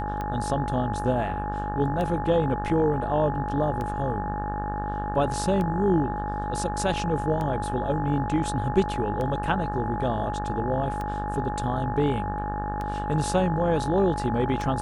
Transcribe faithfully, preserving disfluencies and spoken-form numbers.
and sometimes there, will never gain a pure and ardent love of home. By the same rule, a succession of wives will only induce an habitual or mechanical regard to the wife for the time being. In the same way as loyalty may be transferred